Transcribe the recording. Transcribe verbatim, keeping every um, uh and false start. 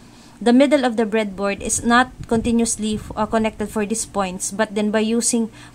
the middle of the breadboard is not continuously uh, connected for these points, but then by using